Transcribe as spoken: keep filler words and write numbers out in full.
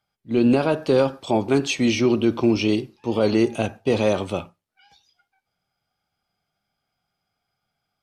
Le narrateur prend vingt-huit jours de congé pour aller à Pererva.